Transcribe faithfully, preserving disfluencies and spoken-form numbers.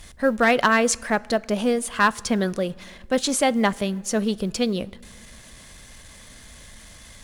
Her bright eyes crept up to his half timidly, but she said nothing, so he continued.